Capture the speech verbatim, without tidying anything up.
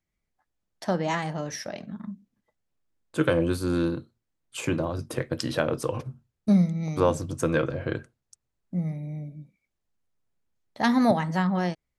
特别爱喝水吗？就感觉就是去然后是舔个几下就走了，不知道嗯嗯是不是真的有在喝。嗯，但他们晚上会